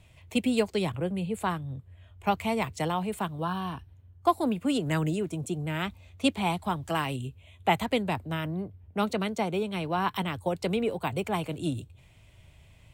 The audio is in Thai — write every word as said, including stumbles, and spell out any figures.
ที่พี่ยกตัวอย่างเรื่องนี้ให้ฟังเพราะแค่อยากจะเล่าให้ฟังว่าก็คงมีผู้หญิงแนวนี้อยู่จริงๆนะที่แพ้ความไกลแต่ถ้าเป็นแบบนั้นน้องจะมั่นใจได้ยังไงว่าอนาคตจะไม่มีโอกาสได้ไกลกันอีก